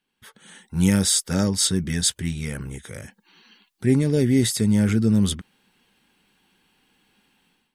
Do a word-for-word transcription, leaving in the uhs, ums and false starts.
не остался без преемника. Приняла весть о неожиданном сборе